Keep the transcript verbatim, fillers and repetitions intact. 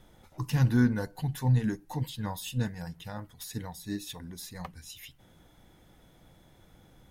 Aucun d'eux n'a contourné le continent sud-américain pour s'élancer sur l'océan Pacifique.